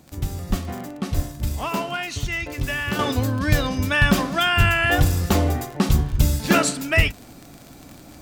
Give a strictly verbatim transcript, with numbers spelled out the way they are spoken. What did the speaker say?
Always shaking down the rhythm and the rhyme, just to make